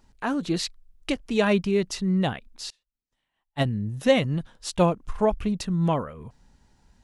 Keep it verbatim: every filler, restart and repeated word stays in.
I'll just get the idea tonight, and then start properly tomorrow.